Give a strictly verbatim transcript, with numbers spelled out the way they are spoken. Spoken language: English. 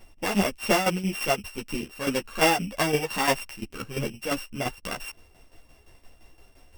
What a charming substitute for the crabbed old housekeeper who had just left us.